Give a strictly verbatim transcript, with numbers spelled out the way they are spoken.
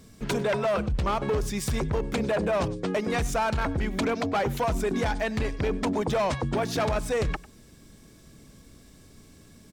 to the Lord. My boss see open the door. And yes, I not be with them by force. And yeah, and it me boo jaw. What shall I say?